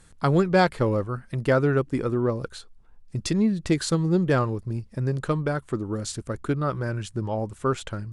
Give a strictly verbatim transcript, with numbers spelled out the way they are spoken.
I went back, however, and gathered up the other relics, intending to take some of them down with me and then come back for the rest if I could not manage them all the first time.